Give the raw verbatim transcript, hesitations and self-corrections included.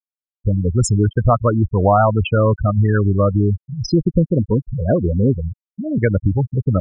Anyways, listen, we're going to talk about you for a while, the show. Come here. We love you. See if we can get a book today. That would be amazing. Yeah, we got enough people. Listen up.